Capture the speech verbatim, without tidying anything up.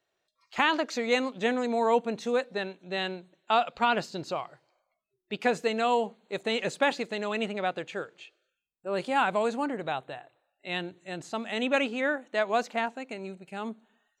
Catholics are generally more open to it than, than uh, Protestants are, because they know, if they, especially if they know anything about their church. They're like, yeah, I've always wondered about that. And and some anybody here that was Catholic and you've become